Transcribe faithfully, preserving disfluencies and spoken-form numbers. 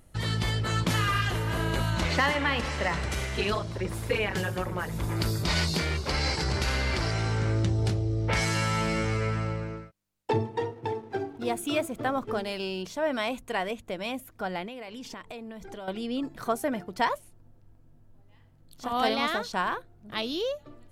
Llave maestra. Que otros sean lo normal. Y así es, estamos con el llave maestra de este mes, con la negra Lilla en nuestro living. José, ¿me escuchás? ¿Ya Hola. Estaremos allá? ¿Ahí?